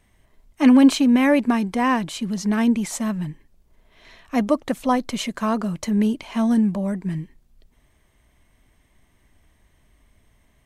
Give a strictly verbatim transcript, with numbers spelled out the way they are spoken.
And when she married my dad, she was ninety-seven. I booked a flight to Chicago to meet Helen Boardman.